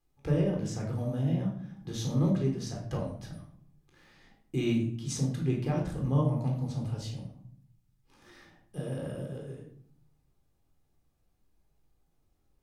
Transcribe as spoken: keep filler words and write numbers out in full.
père, de sa grand-mère, de son oncle et de sa tante, et qui sont tous les quatre morts en camp de concentration. Euh,